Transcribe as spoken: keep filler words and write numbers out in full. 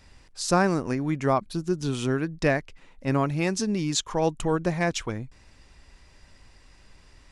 Silently, we dropped to the deserted deck and on hands and knees crawled toward the hatchway.